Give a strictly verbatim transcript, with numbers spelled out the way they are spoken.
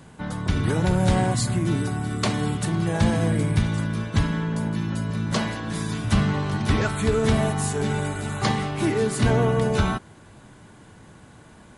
I'm gonna ask you tonight if your answer is no.